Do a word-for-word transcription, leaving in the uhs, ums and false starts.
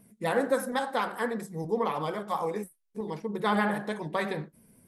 يعني انت سمعت عن انمي اسمه هجوم العمالقه او الاسم المشهور بتاعه يعني اتاك اون تايتن؟